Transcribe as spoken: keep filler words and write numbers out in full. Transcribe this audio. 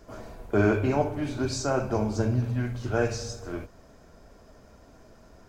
Euh, et en plus de ça, dans un milieu qui reste